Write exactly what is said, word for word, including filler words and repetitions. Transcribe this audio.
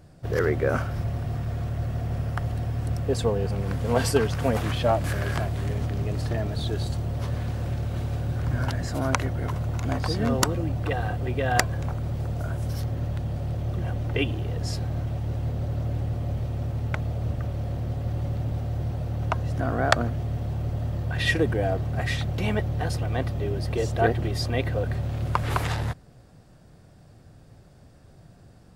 There we go. This really isn't, unless there's twenty-two shots there, it's not going to do anything against him. It's just. Nice one, nice. So what do we got? We got. Look how big he is. He's not rattling. I should have grabbed. I sh damn it! That's what I meant to do, was get Doctor B's snake hook.